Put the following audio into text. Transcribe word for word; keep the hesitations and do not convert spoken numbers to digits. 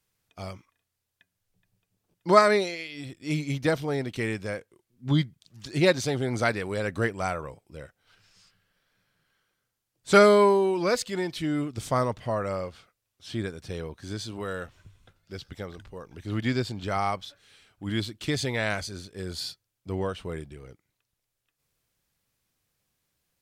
Um, well, I mean, he, he definitely indicated that we he had the same things I did. We had a great lateral there. So let's get into the final part of seat at the table, because this is where this becomes important. Because we do this in jobs, we do this, kissing ass is is the worst way to do it.